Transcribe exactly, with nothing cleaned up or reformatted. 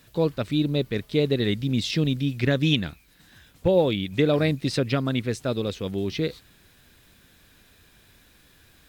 raccolta firme per chiedere le dimissioni di Gravina. Poi De Laurentiis ha già manifestato la sua voce.